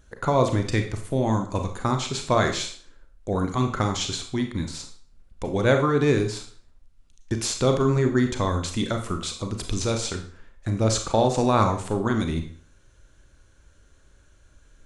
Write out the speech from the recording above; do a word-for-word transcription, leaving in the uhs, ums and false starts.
A cause may take the form of a conscious vice or an unconscious weakness, but whatever it is, it stubbornly retards the efforts of its possessor and thus calls aloud for remedy.